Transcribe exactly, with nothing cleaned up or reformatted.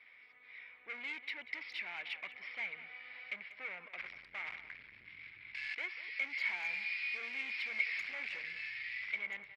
will lead to a discharge of the same in form of a spark. This, in turn, will lead to an explosion in an